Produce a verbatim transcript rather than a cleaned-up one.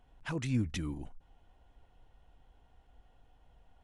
How do you do?